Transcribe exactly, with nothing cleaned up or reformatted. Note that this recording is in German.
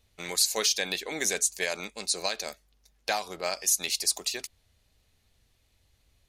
muss vollständig umgesetzt werden und so weiter. Darüber ist nicht diskutiert.